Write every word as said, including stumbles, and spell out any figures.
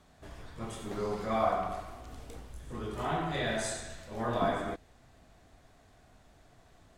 What's the will of God for the time past of our life?